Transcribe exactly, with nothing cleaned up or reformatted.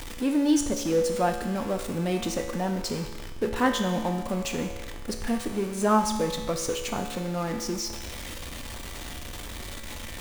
Even these petty ills of life could not ruffle the Major's equanimity, but Paganel, on the contrary, was perfectly exasperated by such trifling annoyances.